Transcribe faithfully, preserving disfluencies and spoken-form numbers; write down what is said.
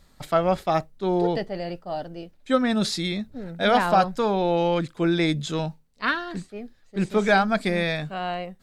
aveva fatto... Tutte te le ricordi? Più o meno sì. Mm, aveva bravo. fatto il collegio. Ah, il, sì. sì il sì, programma sì, che... Okay.